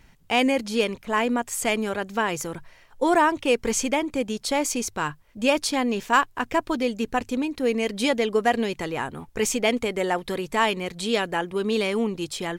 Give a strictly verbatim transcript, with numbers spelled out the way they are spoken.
Energy and Climate Senior Advisor, ora anche presidente di CESI SpA, dieci anni fa a capo del Dipartimento Energia del governo italiano, presidente dell'Autorità Energia dal duemilaundici al